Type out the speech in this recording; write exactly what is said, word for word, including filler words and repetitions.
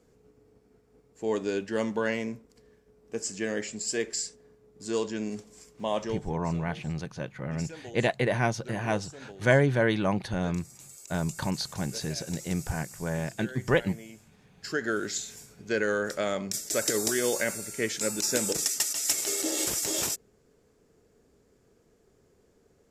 for the drum brain. That's the Generation six Zildjian module. People are on rations, et cetera, and it it has it has very very long term um, consequences and impact. Where and Britain triggers that are um, it's like a real amplification of the symbols.